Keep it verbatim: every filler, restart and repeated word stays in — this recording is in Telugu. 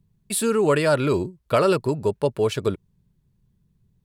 మైసూరు వోడయార్లు కళలకు గొప్ప పోషకులు.